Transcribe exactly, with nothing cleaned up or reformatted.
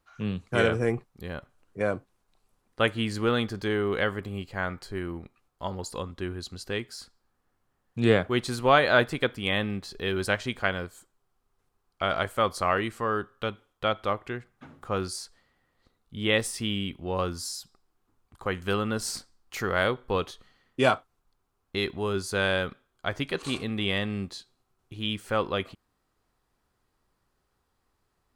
mm, kind yeah. of thing. Yeah, yeah. Like he's willing to do everything he can to almost undo his mistakes. Yeah, which is why I think at the end it was actually kind of, I, I felt sorry for that that doctor, because yes, he was quite villainous throughout, but yeah, it was. Uh, I think at the in the end, he felt like